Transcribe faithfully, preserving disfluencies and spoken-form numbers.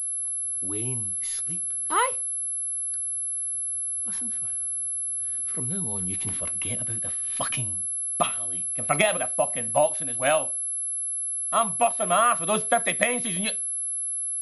Wayne sleep. Aye. Listen, from now on you can forget about the fucking bally. You can forget about the fucking boxing as well. I'm busting my ass with those fifty pences and you...